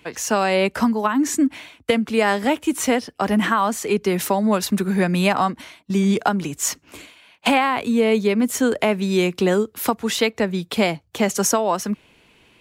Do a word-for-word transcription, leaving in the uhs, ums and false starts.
Så øh, konkurrencen, den bliver rigtig tæt, og den har også et øh, formål, som du kan høre mere om lige om lidt. Her i øh, Hjemmetid er vi øh, glade for projekter, vi kan kaste os over, som